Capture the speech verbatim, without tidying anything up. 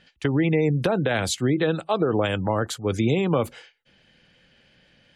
to rename Dundas Street and other landmarks with the aim of